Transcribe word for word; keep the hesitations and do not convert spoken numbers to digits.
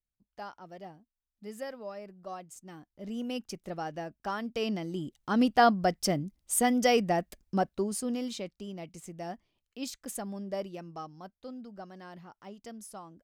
ಗುಪ್ತಾ ಅವರ reservoir ಡಾಗ್ಸ್‌ನ remake ಚಿತ್ರವಾದ ಕಾಂಟೆ-ನಲ್ಲಿ Amitabh Bachchan, Sanjay Dutt ಮತ್ತು ಸುನಿಲ್ ಶೆಟ್ಟಿ ನಟಿಸಿದ ಇಷ್ಕ್ ಸಮುಂದರ್ ಎಂಬ ಮತ್ತೊಂದು ಗಮನಾರ್ಹ ಐಟಂ ಸಾಂಗ್